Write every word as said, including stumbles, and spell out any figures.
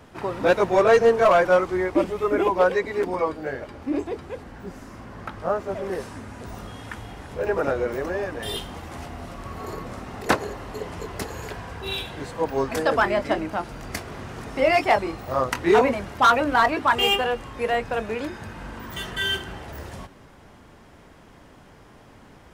मैं तो बोला ही था इनका भाई दारू पी, परसों तो मेरे को गांजे के लिए बोला उसने। हाँ सच में मैंने मना कर दिया, मैं नहीं इसको बोलते हैं। पानी अच्छा नहीं था। पिएगा क्या अभी? हाँ, अभी नहीं। पागल नारियल पानी एक तरफ पी रहा है, एक तरफ बीड़ी।